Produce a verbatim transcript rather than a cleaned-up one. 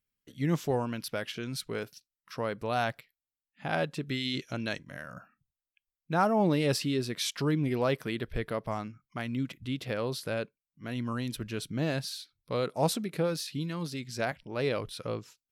uniform inspections with Troy Black had to be a nightmare. Not only as he is extremely likely to pick up on minute details that many Marines would just miss, but also because he knows the exact layouts of